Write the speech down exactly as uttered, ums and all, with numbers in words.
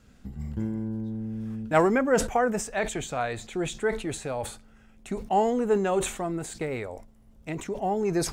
Now remember, as part of this exercise, to restrict yourselves to only the notes from the scale and to only this